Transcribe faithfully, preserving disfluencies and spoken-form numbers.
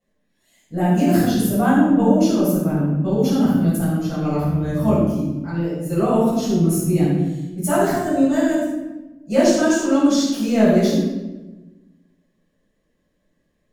להגיד לך שסבלנו, ברור שלא סבלנו, ברור שאנחנו יצאנו שם הלכנו לאכול, כי הרי זה לא אוכל שהוא משביע. מצד אחד אני אומרת, יש משהו לא משקיע, ויש...